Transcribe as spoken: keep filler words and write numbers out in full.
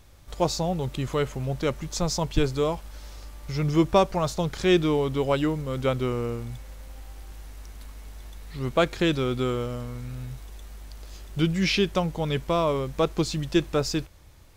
trois cents, donc il faut, il faut monter à plus de cinq cents pièces d'or. Je ne veux pas pour l'instant créer de, de royaume, de, de... Je veux pas créer de... de, de duché tant qu'on n'ait pas, euh, pas de possibilité de passer